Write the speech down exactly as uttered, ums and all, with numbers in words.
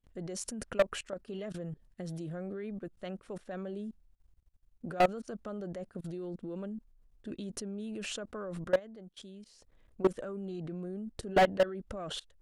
A distant clock struck eleven, as the hungry but thankful family gathered upon the deck of the Old Woman to eat a meager supper of bread and cheese, with only the moon to light their repast.